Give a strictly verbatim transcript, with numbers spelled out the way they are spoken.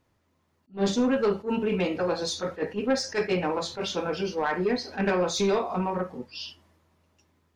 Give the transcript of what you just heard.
Mesura del compliment de les expectatives que tenen les persones usuàries en relació amb el recurs.